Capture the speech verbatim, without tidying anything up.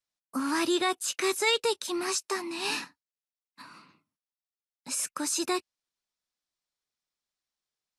終わりが近づいてきましたね。少しだけ